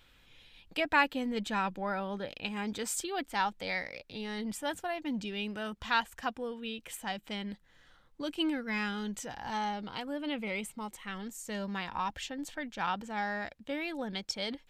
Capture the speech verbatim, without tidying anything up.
get back in the job world and just see what's out there. And so that's what I've been doing the past couple of weeks. I've been looking around. Um, I live in a very small town, so my options for jobs are very limited.